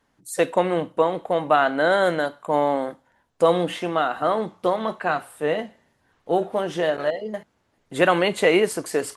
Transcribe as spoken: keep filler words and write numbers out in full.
Você come um pão com banana, com toma um chimarrão, toma café ou com geleia. Geralmente é isso que vocês